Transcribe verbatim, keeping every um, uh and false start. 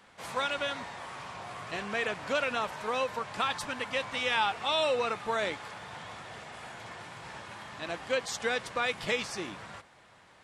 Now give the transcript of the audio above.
In front of him and made a good enough throw for Kotchman to get the out. Oh, what a break. And a good stretch by Casey.